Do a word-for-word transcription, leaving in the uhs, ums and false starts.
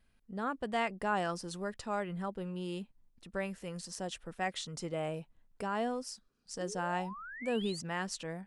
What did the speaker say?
Not but that Giles has worked hard in helping me to bring things to such perfection today. Giles, says I, though he's master,